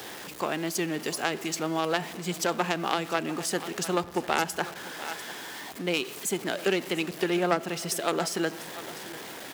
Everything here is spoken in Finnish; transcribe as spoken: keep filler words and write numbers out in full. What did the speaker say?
ennen synnytystä äitiyslomalle, niin sitten se on vähemmän aikaa niin sieltä niin loppupäästä. Niin sitten ne yritti niin tyli jalat ristissä olla sillä,